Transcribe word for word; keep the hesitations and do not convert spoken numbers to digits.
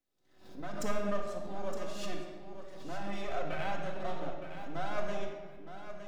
ما تمت خطورة الشرك؟ ما هي أبعاد الأمر؟ ماذا